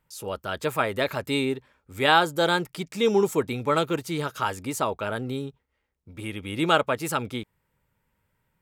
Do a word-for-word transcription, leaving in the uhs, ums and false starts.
स्वताच्या फायद्याखातीर व्याज दरांत कितलीं म्हूण फटिंगपणां करचीं ह्या खाजगी सावकारांनी. भिरभिरी मारपाची सामकी.